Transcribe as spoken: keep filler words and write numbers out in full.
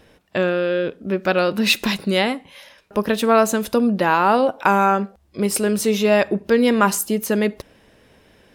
Uh, vypadalo to špatně. Pokračovala jsem v tom dál a myslím si, že úplně mastit se mi